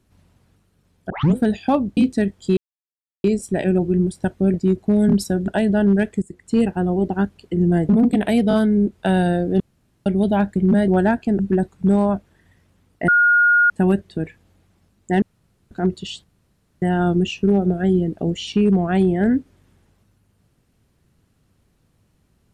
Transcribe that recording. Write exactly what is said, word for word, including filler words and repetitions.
في الحب في تركيز لإله بالمستقبل، دي يكون بسبب أيضا مركز كتير على وضعك المادي. ممكن أيضا آه وضعك المادي ولكن لك نوع آه توتر، لأنك عم تشتغل مشروع معين أو شيء معين